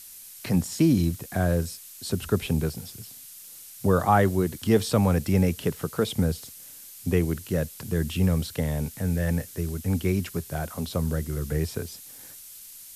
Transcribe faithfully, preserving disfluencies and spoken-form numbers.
conceived as subscription businesses, where I would give someone a D N A kit for Christmas, they would get their genome scan, and then they would engage with that on some regular basis.